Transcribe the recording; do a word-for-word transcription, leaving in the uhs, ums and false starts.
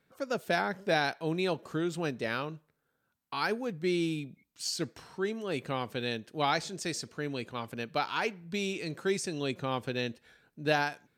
For the fact that O'Neal Cruz went down, I would be supremely confident. Well, I shouldn't say supremely confident, but I'd be increasingly confident that